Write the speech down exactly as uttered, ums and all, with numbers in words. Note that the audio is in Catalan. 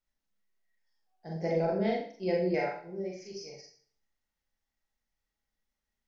Anteriorment hi havia un edifici exterior amb una finestra.